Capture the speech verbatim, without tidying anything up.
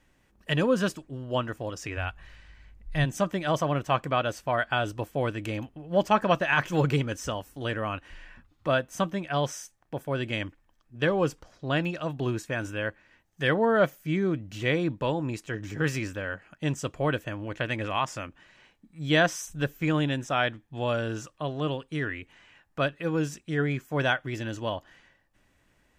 And it was just wonderful to see that. And something else I want to talk about as far as before the game. We'll talk about the actual game itself later on. But something else before the game. There was plenty of Blues fans there. There were a few Jay Bouwmeester jerseys there in support of him, which I think is awesome. Yes, the feeling inside was a little eerie, but it was eerie for that reason as well.